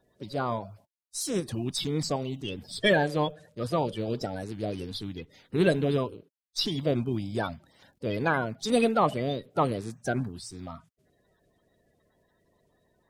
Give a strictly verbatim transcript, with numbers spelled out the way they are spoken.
比较试图轻松一点，虽然说有时候我觉得我讲的还是比较严肃一点，可是人多就气氛不一样。对，那今天跟道玄，因为道玄也是占卜师嘛，